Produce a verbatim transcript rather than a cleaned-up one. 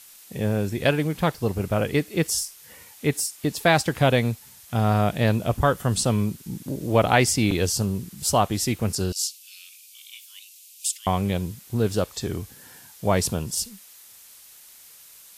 Uh, the editing, we've talked a little bit about it. it it's it's it's faster cutting, uh, and apart from some what I see as some sloppy sequences, strong and lives up to Weissman's.